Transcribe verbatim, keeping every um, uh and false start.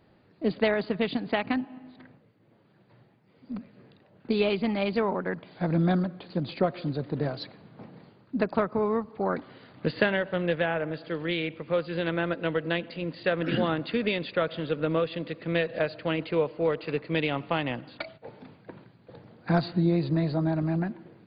Is there a sufficient second? The yeas and nays are ordered. I have an amendment to the instructions at the desk. The clerk will report. The senator from Nevada, Mister Reed, proposes an amendment numbered nineteen seventy-one to the instructions of the motion to commit S twenty-two oh four to the Committee on Finance. Ask the yeas and nays on that amendment.